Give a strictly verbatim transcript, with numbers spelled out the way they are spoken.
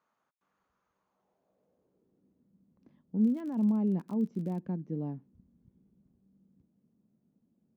У меня нормально, а у тебя как дела?